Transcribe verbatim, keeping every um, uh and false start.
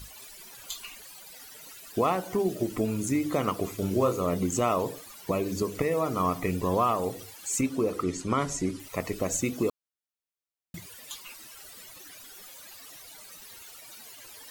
Watu hupumzika na kufungua zawadi zao walizopewa na wapendwa wao siku ya Krismasi katika siku ya